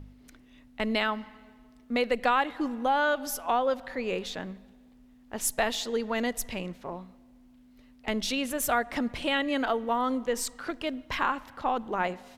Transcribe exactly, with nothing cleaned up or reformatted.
And now, may the God who loves all of creation, especially when it's painful, and Jesus, our companion along this crooked path called life,